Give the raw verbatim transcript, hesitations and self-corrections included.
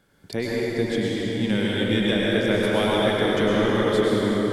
take that you, you know, you did that because that's why they picked up Joe Rogan.